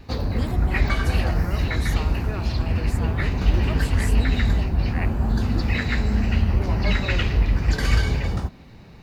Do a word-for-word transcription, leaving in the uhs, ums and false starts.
Leave a magnet firmer or softer on either side. Helps you sleep.